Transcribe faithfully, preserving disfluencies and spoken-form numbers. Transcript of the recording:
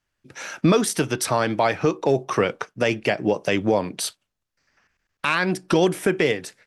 Most of the time, by hook or crook, they get what they want. And God forbid